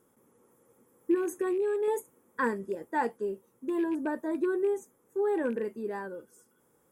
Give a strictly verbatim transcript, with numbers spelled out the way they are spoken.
Los cañones antiataque de los batallones fueron retirados.